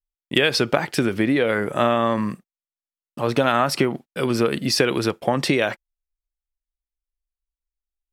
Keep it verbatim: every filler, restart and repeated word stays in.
Yeah, so back to the video. Um, I was going to ask you, it was a, you said it was a Pontiac.